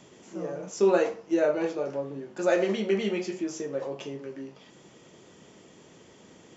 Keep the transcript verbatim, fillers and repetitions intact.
ya so like ya marriage is not important to you cause like maybe maybe it makes you feel safe like okay maybe